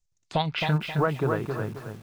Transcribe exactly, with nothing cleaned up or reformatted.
function regulated.